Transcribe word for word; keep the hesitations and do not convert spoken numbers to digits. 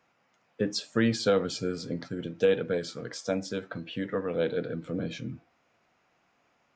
Its free services include a database of extensive computer-related information.